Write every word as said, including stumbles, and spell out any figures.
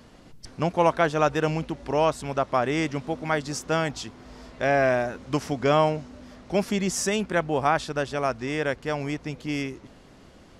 Não colocar a geladeira muito próximo da parede, um pouco mais distante é, do fogão. Conferir sempre a borracha da geladeira, que é um item que